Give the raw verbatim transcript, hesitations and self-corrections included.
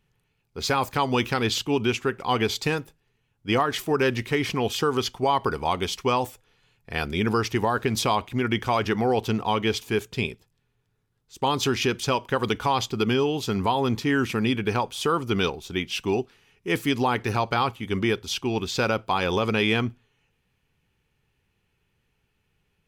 The South Conway County School District, August tenth, the Archford Educational Service Cooperative, August twelfth, and the University of Arkansas Community College at Morrilton, August fifteenth. Sponsorships help cover the cost of the meals, and volunteers are needed to help serve the meals at each school. If you'd like to help out, you can be at the school to set up by eleven a.m.